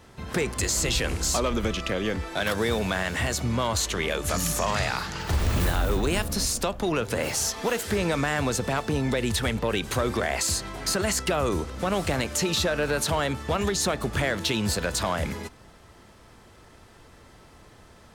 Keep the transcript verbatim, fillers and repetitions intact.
Big decisions. I love the vegetarian. And a real man has mastery over fire. No, we have to stop all of this. What if being a man was about being ready to embody progress? So let's go. One organic t-shirt at a time, one recycled pair of jeans at a time.